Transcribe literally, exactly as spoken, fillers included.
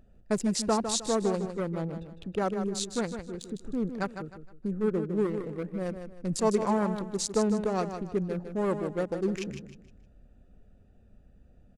As he stopped struggling for a moment to gather his strength for his supreme effort, he heard a whir overhead and saw the arms of the stone gods begin their horrible revolution.